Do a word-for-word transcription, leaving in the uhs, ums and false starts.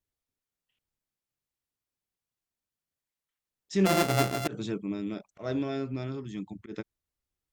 Sí, no, es cierto, es cierto, es cierto, no, no- ahora mismo no hay no hay una solución completa